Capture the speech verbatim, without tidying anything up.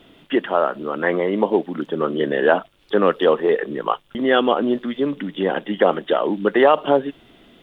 ပြစ်ထားတာမျိုးနိုင်ငံရေးမဟုတ်ဘူးလို့ကျွန်တော်မြင်တယ်ဗျာကျွန်တော်တယောက်တည်းအမြင်ပါဒီနေရာမှာအမြင်တူချင်းမတူချင်းအဓိကမကြဘူးမတရားဖန်ဆီး